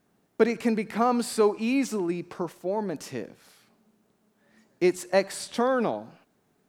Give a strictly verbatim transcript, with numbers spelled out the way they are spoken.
But it can become so easily performative. It's external.